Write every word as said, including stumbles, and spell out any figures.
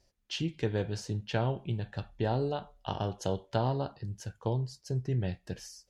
Tgi che veva sin tgau ina capiala ha alzau tala enzacons centimeters.